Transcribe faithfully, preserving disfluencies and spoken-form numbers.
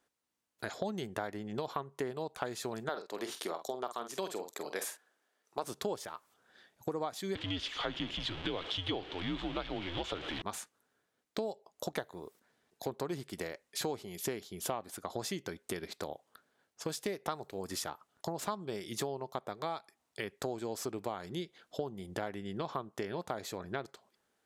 本人代理人の判定の対象になる取引はこんな感じの状況です。まず当社、これは収益認識会計基準では企業というふうな表現をされています。と顧客、この取引で商品、製品、サービスが欲しいと言っている人、そして他の当事者、このさんめい以上の方が登場する場合に本人代理人の判定の対象になると。